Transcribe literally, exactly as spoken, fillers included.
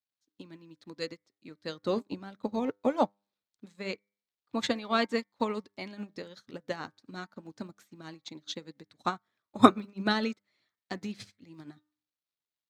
אם אני מתמודדת יותר טוב עם האלכוהול או לא. וכמו שאני רואה את זה, כל עוד אין לנו דרך לדעת מה הכמות המקסימלית שנחשבת בטוחה או המינימלית, עדיף להימנע.